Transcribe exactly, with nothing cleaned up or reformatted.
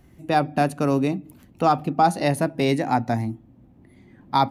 पे आप टच करोगे तो आपके पास ऐसा पेज आता है। आप